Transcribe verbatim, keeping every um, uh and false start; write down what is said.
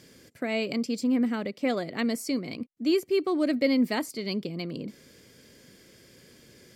prey and teaching him how to kill it, I'm assuming. These people would have been invested in Ganymede.